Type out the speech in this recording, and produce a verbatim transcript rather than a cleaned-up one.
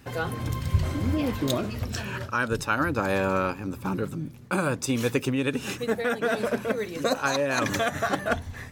If you want. I'm the Tyrant. I uh, am the founder of the uh, Team Mythic community. He's apparently going through puberty as well. I am.